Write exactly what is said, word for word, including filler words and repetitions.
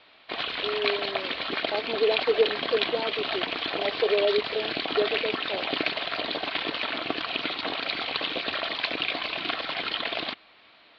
e faz-me vir a fazer um penteado e tudo. O meu cabelo é diferente de outra pessoa.